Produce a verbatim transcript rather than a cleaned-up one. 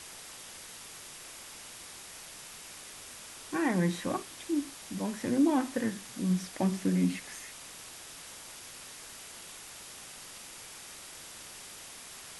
Ah, eu acho ótimo. Bom que você me mostra os pontos turísticos.